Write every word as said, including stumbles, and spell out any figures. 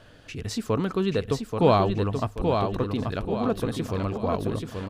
Si forma il cosiddetto coagulo, appunto, proteine della coagulazione si forma il coagulo.